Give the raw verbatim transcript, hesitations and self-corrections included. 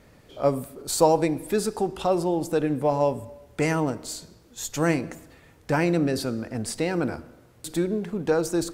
of solving physical puzzles that involve balance, strength, dynamism, and stamina. A student who does this